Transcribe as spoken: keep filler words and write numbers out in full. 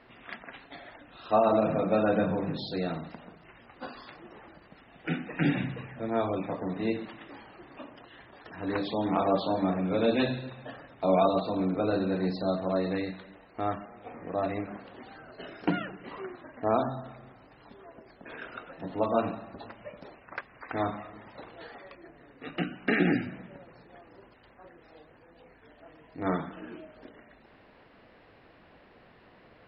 خالف بلده في الصيام فما هو الحكم فيه؟ هل يصوم على صوم أهل بلده أو على صوم البلد الذي سافر إليه؟ ها إبراهيم؟ ها مطلقا؟ ها نعم